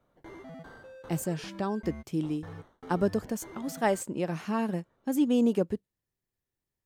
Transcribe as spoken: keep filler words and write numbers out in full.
Es erstaunte Tilly, aber durch das Ausreißen ihrer Haare war sie weniger